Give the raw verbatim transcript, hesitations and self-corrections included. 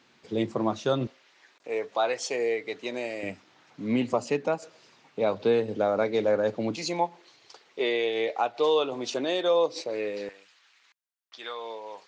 La información eh, parece que tiene mil facetas. Eh, a ustedes la verdad que le agradezco muchísimo. Eh, a todos los misioneros, eh, quiero